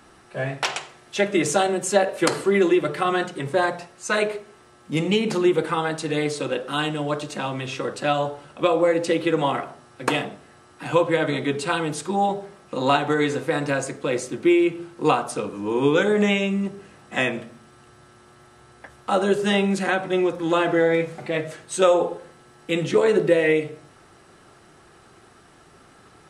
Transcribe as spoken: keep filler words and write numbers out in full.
Okay? Check the assignment set. Feel free to leave a comment. In fact, psych, you need to leave a comment today so that I know what to tell Miz Shortell about where to take you tomorrow. Again, I hope you're having a good time in school. The library is a fantastic place to be. Lots of learning and other things happening with the library. Okay, so enjoy the day.